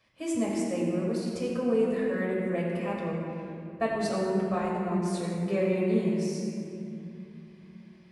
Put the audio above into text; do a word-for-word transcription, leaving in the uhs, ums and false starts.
His next labor was to take away the herd of red cattle that was owned by the monster Geryoneus.